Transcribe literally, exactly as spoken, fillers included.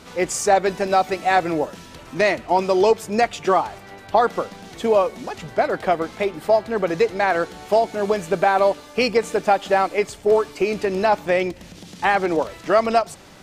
It's seven to nothing Avonworth. Then on the Lopes' next drive, Harper to a much better covered Peyton Faulkner, but it didn't matter. Faulkner wins the battle. He gets the touchdown. It's fourteen to nothing Avonworth. Drumming up